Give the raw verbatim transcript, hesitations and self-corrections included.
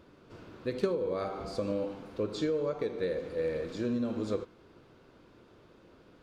で今日はその土地を分けて、えー、じゅうにの部族